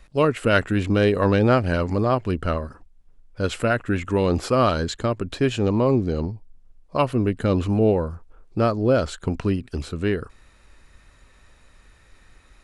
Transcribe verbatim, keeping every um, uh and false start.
Large factories may or may not have monopoly power. As factories grow in size, competition among them often becomes more, not less, complete and severe.